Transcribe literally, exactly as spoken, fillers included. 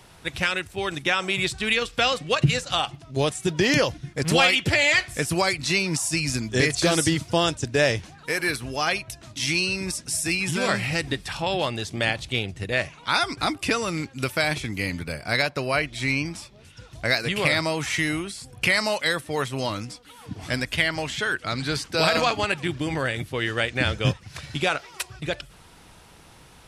Accounted for in the Gow Media Studios. Fellas, what is up? What's the deal? It's Whitey white, pants. It's white jeans season, bitches. It's going to be fun today. It is white jeans season. You are head to toe on this match game today. I'm I'm killing the fashion game today. I got the white jeans. I got the you camo are. shoes, camo Air Force Ones, and the camo shirt. I'm just. Uh, Why do I want to do boomerang for you right now? Go. You got to. You got.